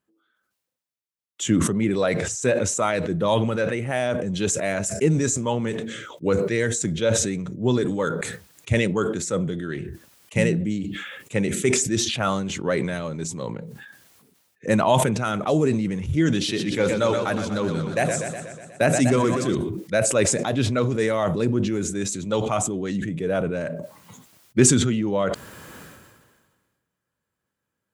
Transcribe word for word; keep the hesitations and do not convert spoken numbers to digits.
to for me to like set aside the dogma that they have and just ask in this moment what they're suggesting, will it work? Can it work to some degree? Can it be, can it fix this challenge right now in this moment? And oftentimes I wouldn't even hear this shit because no, I just know them. That's that's egoic too. That's like saying, I just know who they are. I've labeled you as this. There's no possible way you could get out of that. This is who you are.